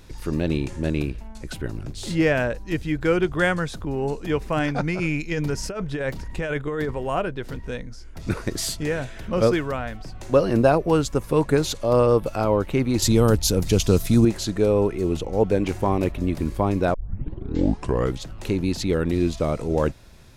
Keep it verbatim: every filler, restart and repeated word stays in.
for many, many experiments. Yeah, if you go to grammar school, you'll find me in the subject category of a lot of different things. Nice. Yeah, mostly well, rhymes. Well, and that was the focus of our K V A C Arts of just a few weeks ago. It was all Benjaphonic, and you can find that archives, k v c r news dot org.